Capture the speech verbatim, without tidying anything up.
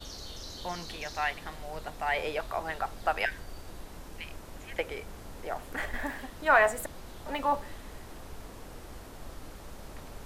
onkin jotain ihan muuta tai ei ole kauhean kattavia. Niin siitäkin, joo. Joo, ja siis niinku